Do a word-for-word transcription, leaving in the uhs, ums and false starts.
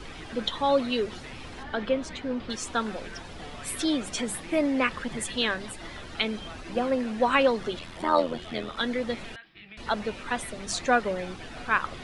The tall youth, against whom he stumbled, seized his thin neck with his hands, and, yelling wildly, fell with him under the feet of the pressing, struggling crowd.